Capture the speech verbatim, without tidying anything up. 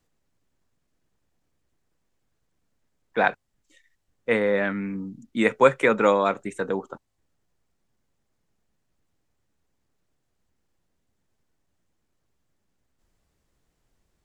Claro. Eh, y después, ¿qué otro artista te gusta?